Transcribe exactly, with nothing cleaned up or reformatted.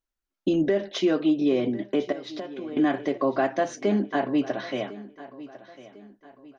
Inbertsiogileen eta estatuen arteko gatazken arbitrajea.